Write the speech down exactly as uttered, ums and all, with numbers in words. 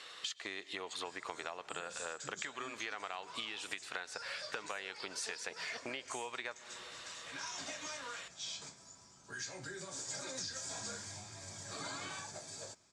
que eu resolvi convidá-la para, uh, para que o Bruno Vieira Amaral e a Judite França também a conhecessem. Nico, obrigado.